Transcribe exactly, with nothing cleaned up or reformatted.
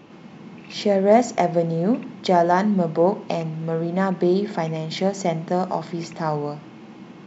Sheares Avenue Jalan Merbok and Marina Bay Financial Centre Office Tower